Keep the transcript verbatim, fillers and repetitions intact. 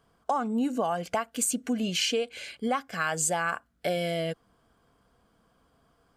ogni volta che si pulisce la casa eh,